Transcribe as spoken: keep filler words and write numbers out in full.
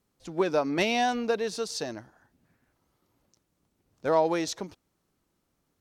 with a man that is a sinner. They're always complaining.